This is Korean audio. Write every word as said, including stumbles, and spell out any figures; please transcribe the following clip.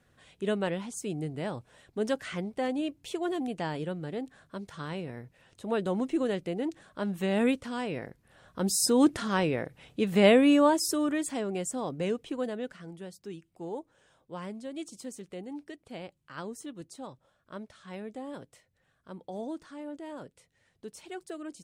이런 말을 할 수 있는데요. 먼저 간단히 피곤합니다. 이런 말은 I'm tired. 정말 너무 피곤할 때는 I'm very tired. I'm so tired. 이 very와 so를 사용해서 매우 피곤함을 강조할 수도 있고 완전히 지쳤을 때는 끝에 out을 붙여 I'm tired out. I'm all tired out. 또 체력적으로